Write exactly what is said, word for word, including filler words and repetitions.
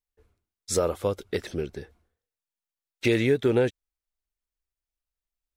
zarafat etmirdi. Geriyə dönər